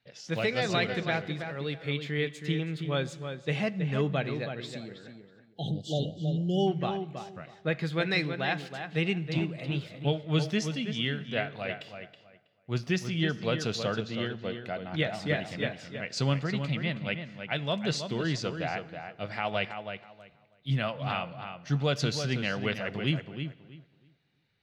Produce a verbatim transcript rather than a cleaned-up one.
Yes. The like, thing I liked about these early Patriots teams was they had nobody at receiver. Like, nobody. Right. Like, because when they left, they didn't do anything. Well, was this the year that, like, was this the year Bledsoe started the year but got knocked out? Yes, yes, yes. Right. So when Brady came in, like, I love the stories of that, of how, like, you know, um, Drew Bledsoe sitting there with, I believe,